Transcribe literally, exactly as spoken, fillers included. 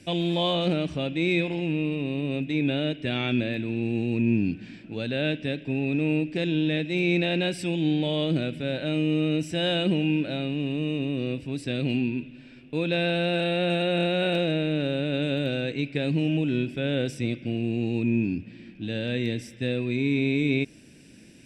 الله خبير بما تعملون ولا تكونوا كالذين نسوا الله فأنساهم أنفسهم أولئك هم الفاسقون لا يستوي